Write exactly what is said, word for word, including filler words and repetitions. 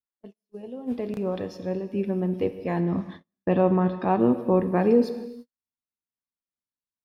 El suelo interior es relativamente plano, pero marcado por varios